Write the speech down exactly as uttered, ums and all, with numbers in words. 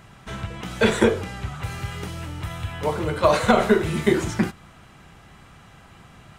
Welcome to Call Out Reviews.